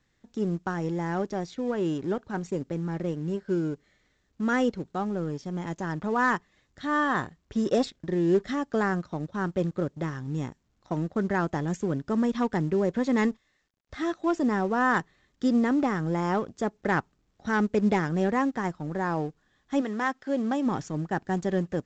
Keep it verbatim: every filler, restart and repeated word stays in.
กินไปแล้วจะช่วยลดความเสี่ยงเป็นมะเร็งนี่คือไม่ถูกต้องเลยใช่ไหมอาจารย์เพราะว่าค่า พี เอช หรือค่ากลางของความเป็นกรดด่างเนี่ยของคนเราแต่ละส่วนก็ไม่เท่ากันด้วยเพราะฉะนั้นถ้าโฆษณาว่ากินน้ำด่างแล้วจะปรับความเป็นด่างในร่างกายของเราให้มันมากขึ้นไม่เหมาะสมกับการเจริญเติบ